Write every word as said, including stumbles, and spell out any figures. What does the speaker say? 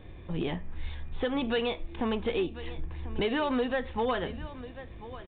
Oh yeah. Somebody bring it something to eat. Maybe we'll move us forward.